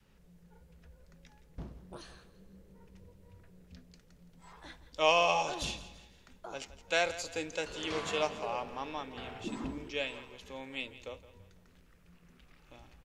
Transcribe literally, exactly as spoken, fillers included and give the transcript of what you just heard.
Oh, al terzo tentativo ce la fa, mamma mia, mi sento un genio in questo momento.